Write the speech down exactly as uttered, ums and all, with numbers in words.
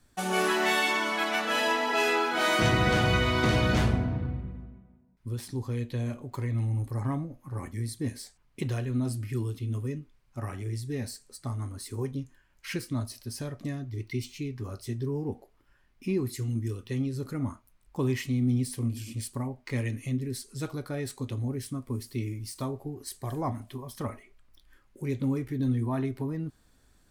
Ви слухаєте україномовну програму Радіо ес бі ес. І далі у нас бюлетень новин Радіо ес бі ес станом на сьогодні, шістнадцяте серпня дві тисячі двадцять другого року. І у цьому бюлетені, зокрема, колишній міністр внутрішніх справ Керен Ендрюс закликає Скотта Моррісона повести відставку з парламенту Австралії. Уряд Нової Південної Валії повинен